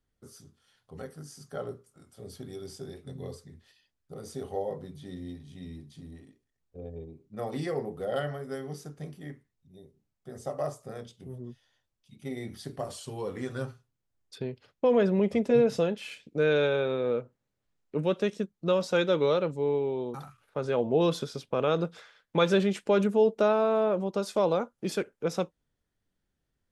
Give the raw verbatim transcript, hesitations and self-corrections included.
Como é que esses caras transferiram esse negócio aqui? Então, esse hobby de, de, de é, não ir ao lugar, mas aí você tem que pensar bastante do Uhum. que, que se passou ali, né? Sim. Pô, mas muito interessante. É, eu vou ter que dar uma saída agora, vou fazer almoço, essas paradas. Mas a gente pode voltar, voltar a se falar. Isso, é- essa